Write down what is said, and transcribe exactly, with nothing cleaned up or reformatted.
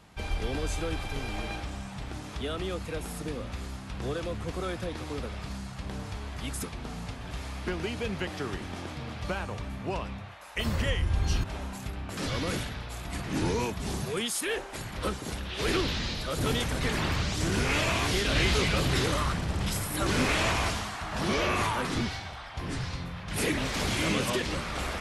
面白いことを言う。闇を照らす術は俺も心得たいところだが、行くぞ。 Believe in victory. Battle one. Engage. 甘い。おいしれ。おいろ。畳みかける。逃げられるか。貴様。はい。全部山付け。